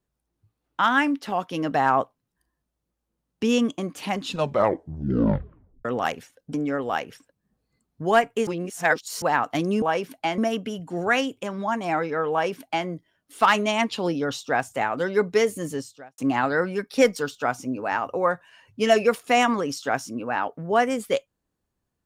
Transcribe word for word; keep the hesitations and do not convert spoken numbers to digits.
I'm talking about being intentional about your life, in your life. What is when you start out and your life and may be great in one area of your life and financially you're stressed out, or your business is stressing out, or your kids are stressing you out, or, you know, your family's stressing you out. What is the